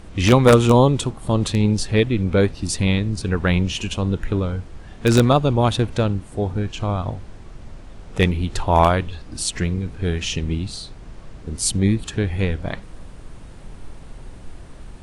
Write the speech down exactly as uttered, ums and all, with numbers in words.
Jean Valjean took Fantine's head in both his hands and arranged it on the pillow, as a mother might have done for her child. Then he tied the string of her chemise and smoothed her hair back.